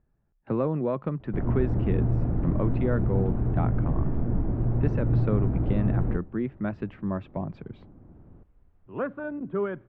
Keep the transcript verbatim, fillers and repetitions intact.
Hello and welcome to the Quiz Kids from O T R gold dot com. This episode will begin after a brief message from our sponsors. Listen to it